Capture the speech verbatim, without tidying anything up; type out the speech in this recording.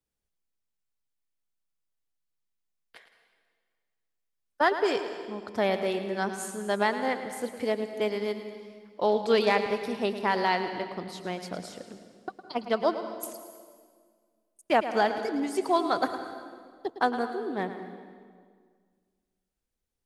Güzel bir noktaya değindin aslında. Ben de Mısır piramitlerinin olduğu yerdeki heykellerle konuşmaya çalışıyorum. Çok merak ediyorum. O nasıl yaptılar? Bir de müzik olmadan. Anladın mı?